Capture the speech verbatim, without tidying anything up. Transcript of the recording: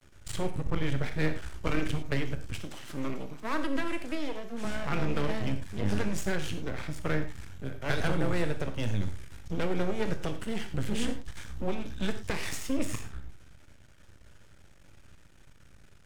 سونك بروبولي جبح لي ولا نجم نقيد لك باش تدخل في الموضوع. وعندهم دور كبير هذوما. عندهم دور كبير. هذا المساج حسب رايي الأولوية للتلقيح اليوم. الأولوية للتلقيح ما فيش وللتحسيس